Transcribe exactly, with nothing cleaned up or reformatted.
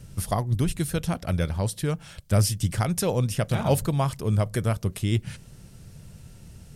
Befragung durchgeführt hat an der Haustür, dass ich die kannte und ich habe dann ja. aufgemacht und habe gedacht, okay,